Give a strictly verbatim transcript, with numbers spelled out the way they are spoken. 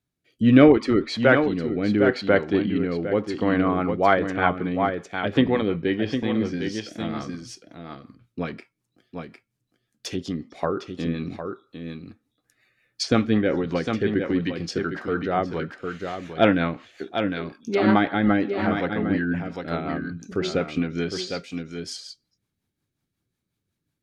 You know what to expect, you know when to expect it, you know what's going on, why it's happening. Why it's happening. I think one of the biggest things is things is um, like like taking part taking in part in something that would like typically be considered her job, like her job. I don't know. I don't know. Yeah. I might I might yeah. have like a weird have like a weird perception of this perception of this.